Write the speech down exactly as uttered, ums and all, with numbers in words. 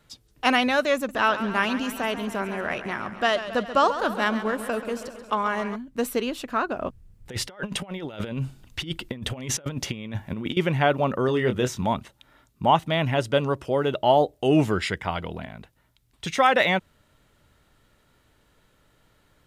And I know there's about ninety sightings on there right now, but the bulk of them were focused on the city of Chicago. They start in twenty eleven, peak in twenty seventeen, and we even had one earlier this month. Mothman has been reported all over Chicagoland. To try to answer